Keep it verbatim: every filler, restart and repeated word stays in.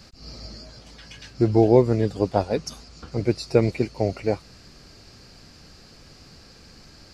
Le bourreau venait de reparaître, un petit homme quelconque, l'air